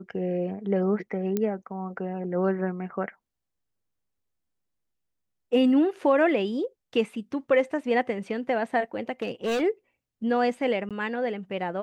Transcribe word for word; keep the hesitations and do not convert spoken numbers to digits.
que le guste a ella, como que lo vuelve mejor. En un foro leí que si tú prestas bien atención te vas a dar cuenta que él no es el hermano del emperador,